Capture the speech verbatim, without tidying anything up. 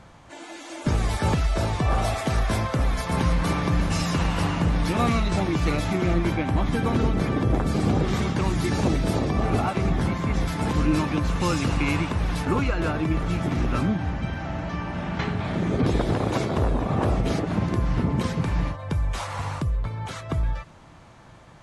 Durant les ambitions, la première année, marcher dans le monde, dans le défaut, l'arithmétique, pour une ambiance folle et féerique. Là, il y a l'arithmétique de l'amour.